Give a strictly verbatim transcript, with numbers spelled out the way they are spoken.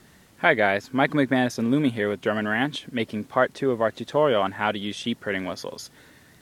Hi guys, Michael McManus and Lumi here with Drummond Ranch, making part two of our tutorial on how to use sheep herding whistles.